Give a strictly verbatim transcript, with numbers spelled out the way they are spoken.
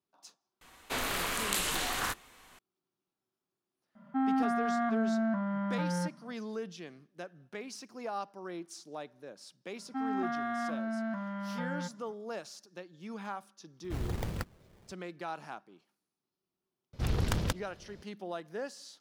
Because there's, there's basic religion that basically operates like this. Basic religion says, here's the list that you have to do to make God happy. You got to treat people like this.